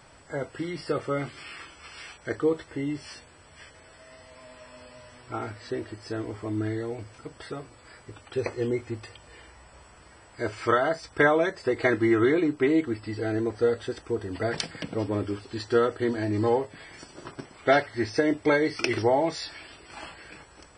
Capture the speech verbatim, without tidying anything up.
a piece of a, a good piece. I think it's um, of a male. Oops, oh, it just emitted a frass pellet. They can be really big with these animals. So just put him back. Don't want to disturb him anymore. Back to the same place it was.